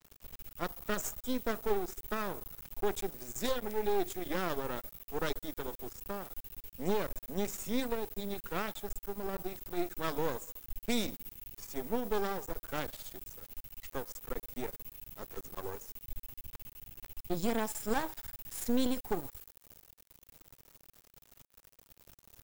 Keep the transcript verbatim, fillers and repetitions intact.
От тоски такой устал, хочет в землю лечь у явора, у ракитого куста. Нет, не сила и не качество молодых твоих волос. Ты всему была заказчица, что в строке отозвалось. Ярослав Смеляков.